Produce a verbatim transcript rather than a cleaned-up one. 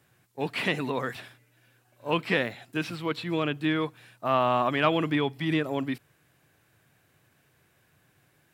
Okay, Lord. Okay, this is what you want to do. Uh, I mean, I want to be obedient. I want to be